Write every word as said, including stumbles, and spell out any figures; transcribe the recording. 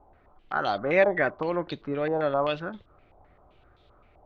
A la verga, todo lo que tiró allá a la lava esa.